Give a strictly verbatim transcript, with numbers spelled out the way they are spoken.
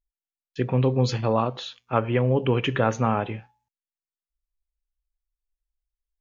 Segundo alguns relatos, havia um odor de gás na área.